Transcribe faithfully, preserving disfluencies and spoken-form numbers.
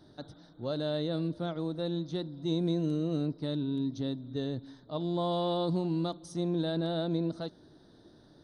ولا ينفع ذا الجد منك الجد. اللهم اقسم لنا من خشيتك